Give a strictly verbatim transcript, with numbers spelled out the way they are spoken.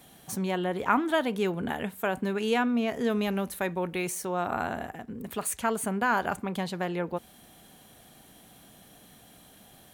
som gäller i andra regioner. För att nu är med, i och med Notify Body så äh, flaskhalsen där att man kanske väljer att gå